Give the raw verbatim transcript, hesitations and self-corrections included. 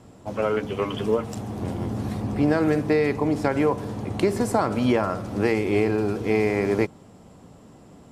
Finalmente, comisario, ¿qué se sabía de él? Eh, de